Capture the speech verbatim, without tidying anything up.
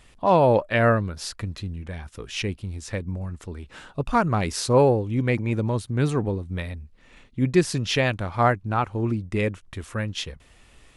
"Oh, Aramis," continued Athos, shaking his head mournfully, "upon my soul, you make me the most miserable of men. You disenchant a heart not wholly dead to friendship."